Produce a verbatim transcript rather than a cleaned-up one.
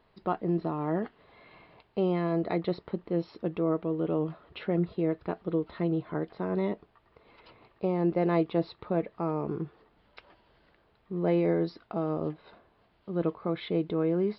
buttons are. And I just put this adorable little trim here. It's got little tiny hearts on it. And then I just put um, layers of little crochet doilies